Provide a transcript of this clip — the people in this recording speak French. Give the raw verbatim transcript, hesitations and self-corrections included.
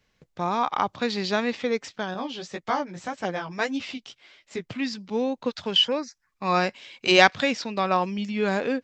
Pas. Après, j'ai jamais fait l'expérience, je sais pas, mais ça, ça a l'air magnifique. C'est plus beau qu'autre chose. Ouais. Et après, ils sont dans leur milieu à eux.